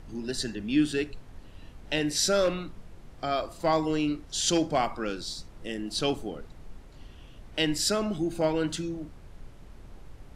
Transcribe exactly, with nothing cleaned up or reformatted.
who listen to music, and some uh, following soap operas and so forth, and some who fall into